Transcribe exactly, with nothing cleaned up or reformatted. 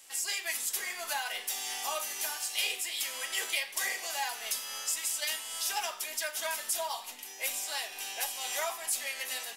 Sleep and scream about it. Hope your conscience eats at you and you can't breathe without me. See, Slim? Shut up, bitch, I'm trying to talk. Hey, Slim, that's my girlfriend screaming in the